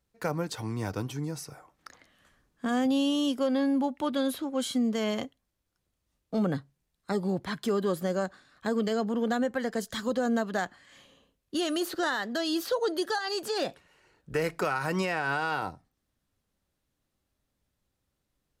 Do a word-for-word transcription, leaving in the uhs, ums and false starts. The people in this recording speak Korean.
감을 정리하던 중이었어요. 아니, 이거는 못 보던 속옷인데. 어머나, 아이고, 밖이 어두워서 내가, 아이고, 내가 모르고 남의 빨래까지 다 걷어왔나 보다. 얘, 미숙아, 너 이 속옷 네 거 아니지? 내 거 아니야.